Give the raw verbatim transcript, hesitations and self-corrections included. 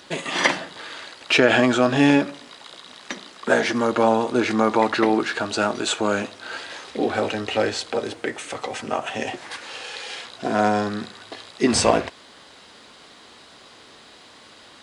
Chair hangs on here. There's your mobile, there's your mobile jaw which comes out this way, all held in place by this big fuck off nut here. Um, inside